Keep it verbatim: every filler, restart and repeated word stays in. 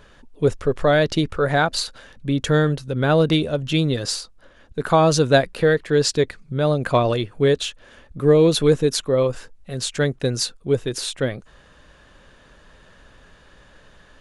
with propriety perhaps, be termed the malady of genius, the cause of that characteristic melancholy which grows with its growth and strengthens with its strength.